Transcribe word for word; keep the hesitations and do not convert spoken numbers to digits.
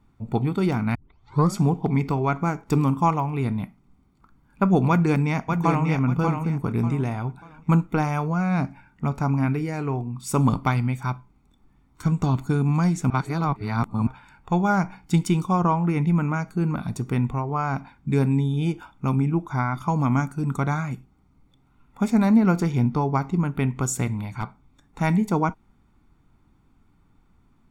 ผมยกตัวอย่างนะสมมติผมมีตัววัดว่าจำนวนข้อร้องเรียนเนี่ยแล้วผมว่าเดือนนี้ข้อร้องเรียนมันเพิ่มขึ้นกว่าเดือนที่แล้วมันแปลว่าเราทำงานได้แย่ลงเสมอไปไหมครับคำตอบคือไม่เสมอแค่เราพยายามเพราะว่าจริงๆข้อร้องเรียนที่มันมากขึ้นมันอาจจะเป็นเพราะว่าเดือนนี้เรามีลูกค้าเข้ามามากขึ้นก็ได้เพราะฉะนั้นเนี่ยเราจะเห็นตัววัดที่มันเป็นเปอร์เซ็นต์ไงครับแทนที่จะวัด